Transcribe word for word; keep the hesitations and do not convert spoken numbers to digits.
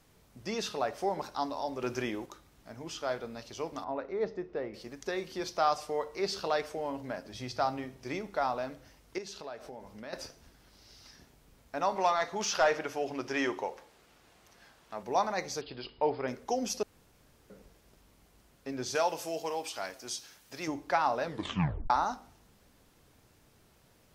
Die is gelijkvormig aan de andere driehoek. En hoe schrijf je dat netjes op? Nou, allereerst dit tekentje. Dit tekentje staat voor is gelijkvormig met. Dus hier staat nu driehoek K L M is gelijkvormig met. En dan belangrijk, hoe schrijf je de volgende driehoek op? Nou, belangrijk is dat je dus overeenkomstig in dezelfde volgorde opschrijft. Dus driehoek K L M, K,